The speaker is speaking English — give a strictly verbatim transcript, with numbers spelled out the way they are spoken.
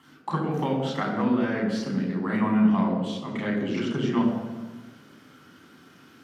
Crippled folks got no legs to make it rain on them hoes, okay? Because just because you don't